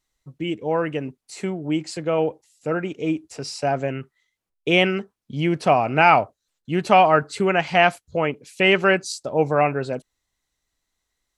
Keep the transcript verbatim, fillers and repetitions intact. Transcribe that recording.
beat Oregon two weeks ago, thirty-eight to seven in Utah. Now, Utah are two and a half point favorites. The over-under is at